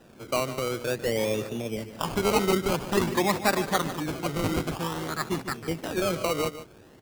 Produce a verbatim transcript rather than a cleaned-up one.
De su novia. Ah, ¿cómo está Richard después de una racista? Está bien, está bien.